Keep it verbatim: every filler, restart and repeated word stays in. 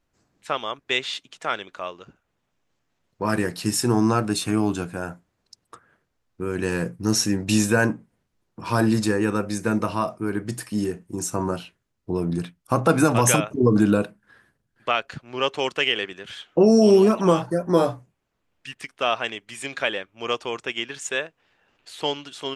Tamam. Beş. iki tane mi kaldı? Var ya kesin onlar da şey olacak ha. Böyle nasıl diyeyim bizden hallice ya da bizden daha böyle bir tık iyi insanlar olabilir. Hatta bizden vasat Aga da olabilirler. bak, Murat Orta gelebilir. Oo Onun yapma yapma. bir tık daha hani bizim kalem Murat Orta gelirse son